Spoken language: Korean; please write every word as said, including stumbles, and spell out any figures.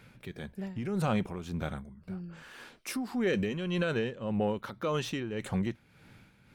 된 네. 이런 상황이 벌어진다는 겁니다. 음. 추후에 내년이나 내, 어, 뭐 가까운 시일 내에 경기